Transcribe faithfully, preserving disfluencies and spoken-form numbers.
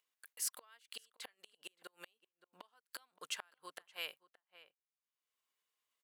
squash کی ٹھنڈی گیندوں میں بہت کم اچھال ہوتا ہے